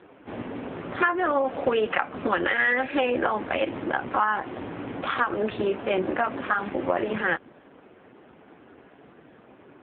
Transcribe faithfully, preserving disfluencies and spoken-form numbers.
ถ้าเราคุยกับหัวหน้าให้เราไปแบบว่าทำพรีเซนต์กับทางผู้บริหาร